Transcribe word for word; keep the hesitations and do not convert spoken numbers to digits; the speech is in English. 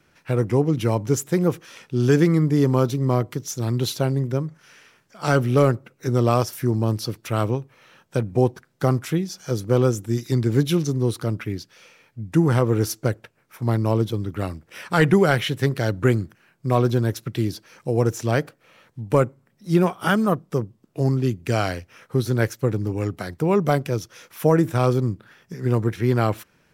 had a global job. This thing of living in the emerging markets and understanding them, I've learned in the last few months of travel that both countries as well as the individuals in those countries do have a respect for my knowledge on the ground. I do actually think I bring knowledge and expertise of what it's like. But, you know, I'm not the only guy who's an expert in the World Bank. The World Bank has forty thousand, you know, between our